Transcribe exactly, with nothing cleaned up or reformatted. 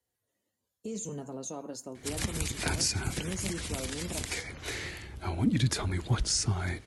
És una de les obres del teatre musical que més habitualment... Okay. I want you to tell me what side